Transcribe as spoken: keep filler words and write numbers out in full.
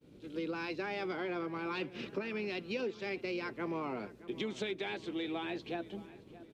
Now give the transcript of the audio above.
Dastardly lies I ever heard of in my life, claiming that you sank the Yakamura. Did you say dastardly lies, Captain?